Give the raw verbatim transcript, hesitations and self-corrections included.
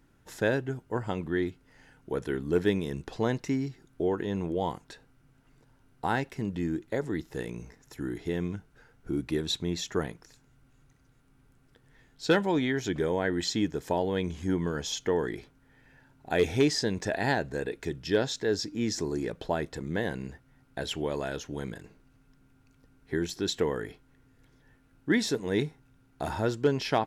fed or hungry, whether living in plenty or in want. I can do everything through Him who gives me strength. Several years ago, I received the following humorous story. I hasten to add that it could just as easily apply to men as well as women. Here's the story. Recently, a husband shopped